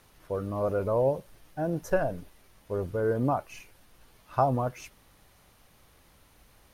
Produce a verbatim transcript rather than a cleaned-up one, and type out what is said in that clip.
for not at all, and ten for very much. How much?